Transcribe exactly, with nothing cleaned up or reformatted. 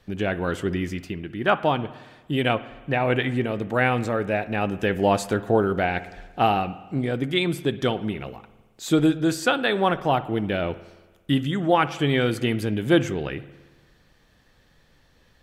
The Jaguars were the easy team to beat up on. You know, now, it, you know, the Browns are that now that they've lost their quarterback. Um, you know, the games that don't mean a lot. So the, the Sunday one o'clock window, if you watched any of those games individually,